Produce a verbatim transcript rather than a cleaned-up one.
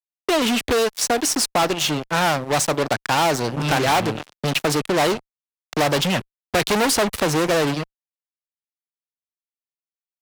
E aí a gente, sabe esses quadros de, ah, o assador da casa, o talhado, a gente fazia aquilo lá e lá dá dinheiro. Pra quem não sabe o que fazer, galerinha,